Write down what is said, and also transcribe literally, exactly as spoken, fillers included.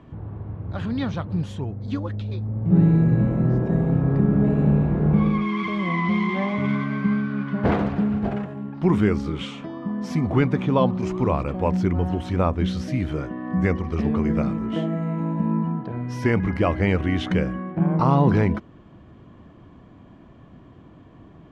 A reunião já começou e eu aqui. Por vezes, cinquenta quilómetros por hora pode ser uma velocidade excessiva dentro das localidades. Sempre que alguém arrisca, há alguém que